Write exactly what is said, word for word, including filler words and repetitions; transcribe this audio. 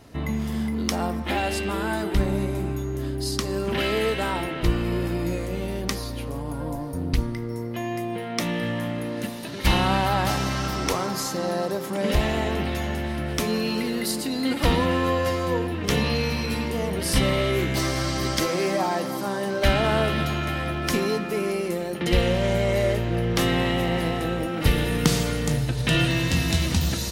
Love passed my way, still without being strong. I once had a friend, he used to hold me and say, the day I'd find love, he'd be a dead man.